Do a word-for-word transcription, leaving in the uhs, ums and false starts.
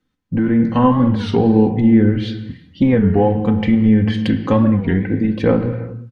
During Armand's solo years, he and Bob continued to communicate with each other.